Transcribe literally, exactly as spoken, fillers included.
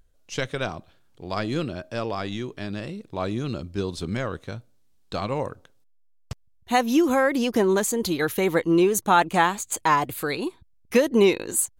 Check it out, LiUNA, L I U N A, liuna builds america dot org. Have you heard you can listen to your favorite news podcasts ad-free? Good news!